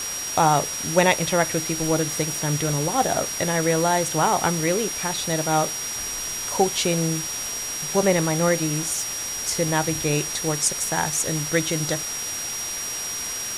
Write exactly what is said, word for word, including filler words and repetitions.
uh, when I interact with people, what are the things that I'm doing a lot of? And I realized, wow, I'm really passionate about coaching women and minorities to navigate towards success and bridging different